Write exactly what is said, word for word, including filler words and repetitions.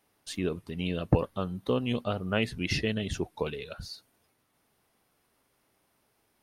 Ha sido obtenida por Antonio Arnaiz Villena y sus colegas.